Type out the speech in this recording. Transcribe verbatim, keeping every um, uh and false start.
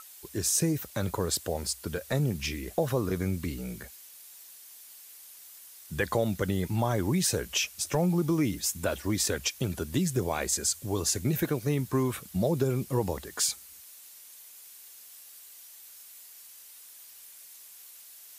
is safe and corresponds to the energy of a living being. The company My Research strongly believes that research into these devices will significantly improve modern robotics.